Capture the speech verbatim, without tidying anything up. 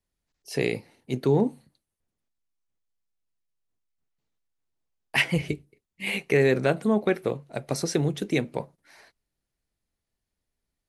Sí. ¿Y tú? Que de verdad no me acuerdo. Ah, pasó hace mucho tiempo.